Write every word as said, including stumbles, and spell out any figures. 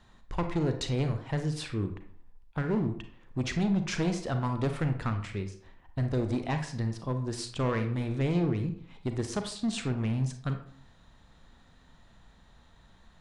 Popular tale has its root, a root which may be traced among different countries, and though the accidents of the story may vary, yet the substance remains un